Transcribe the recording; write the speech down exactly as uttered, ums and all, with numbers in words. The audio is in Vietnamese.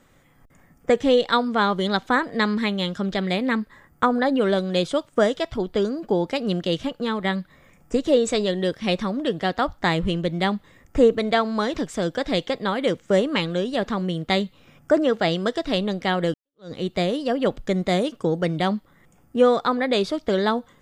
Từ khi ông vào Viện Lập pháp năm hai không không năm, ông đã nhiều lần đề xuất với các thủ tướng của các nhiệm kỳ khác nhau rằng chỉ khi xây dựng được hệ thống đường cao tốc tại huyện Bình Đông, thì Bình Đông mới thực sự có thể kết nối được với mạng lưới giao thông miền Tây. Có như vậy mới có thể nâng cao được chất lượng y tế, giáo dục, kinh tế của Bình Đông. Dù ông đã đề xuất từ lâu,